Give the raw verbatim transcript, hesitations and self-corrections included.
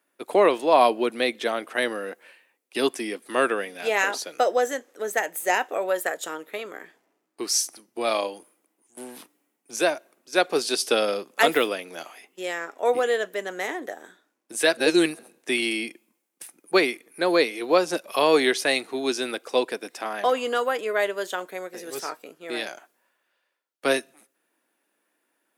The court of law would make John Kramer guilty of murdering that yeah, person. Yeah, but wasn't was that Zepp or was that John Kramer? Who's well, Zepp Zepp was just a I, underling though. Yeah, or would it have been Amanda? Zepp the, the wait no wait it wasn't. Oh, you're saying who was in the cloak at the time? Oh, you know what? You're right. It was John Kramer because he was, was talking. You're yeah, right. But